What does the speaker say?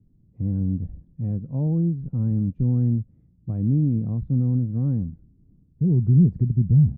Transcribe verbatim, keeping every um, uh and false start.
And as always, I am joined by Meanie, also known as Ryan. Hello, Goonie. It's good to be back.